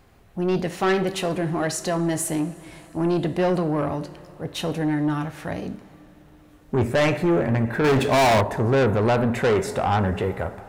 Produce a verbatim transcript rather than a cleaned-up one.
We need to find the children who are still missing, and we need to build a world where children are not afraid. We thank you and encourage all to live the eleven traits to honor Jacob.